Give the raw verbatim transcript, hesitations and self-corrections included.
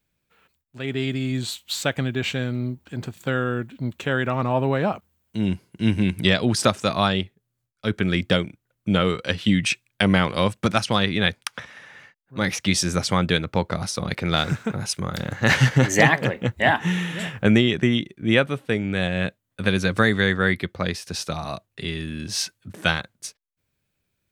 late eighties, second edition into third, and carried on all the way up. Mm, mm-hmm. Yeah, all stuff that I openly don't know a huge amount of, but that's why, you know, my excuse is that's why I'm doing the podcast, so I can learn. That's my uh... exactly. Yeah. yeah. And the the the other thing there that is a very very very good place to start is that